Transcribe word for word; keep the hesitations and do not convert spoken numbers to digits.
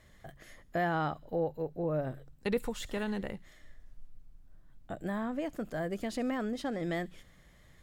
Uh, och, och, och, är det forskaren i dig? Uh, nej, jag vet inte. Det kanske är människan i mig.